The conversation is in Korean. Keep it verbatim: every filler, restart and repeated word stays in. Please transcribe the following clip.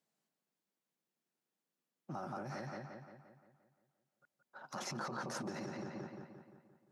아, 그래? 아닌 것 같은데.